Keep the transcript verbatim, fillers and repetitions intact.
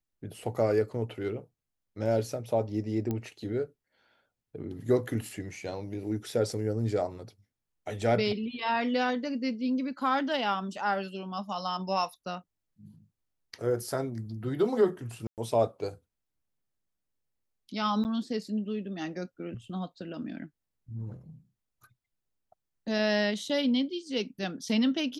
Bir de sokağa yakın oturuyorum. Meğersem saat yedi yedi buçuk gibi e, gök gürültüsüymüş yani. Bir uyku sersemi uyanınca anladım. Acayip. Belli yerlerde dediğin gibi kar da yağmış Erzurum'a falan bu hafta. Evet, sen duydun mu gök gürültüsünü o saatte? Yağmurun sesini duydum yani, gök gürültüsünü hatırlamıyorum. Hmm. Ee, şey ne diyecektim? Senin peki